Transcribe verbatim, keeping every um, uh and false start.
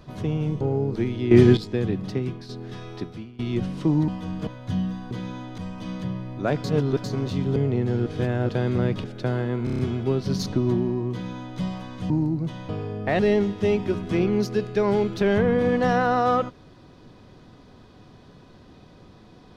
Think all the years that it takes to be a fool. Like the lessons you learn in a bad time, like if time was a school. Ooh. And then think of things that don't turn out.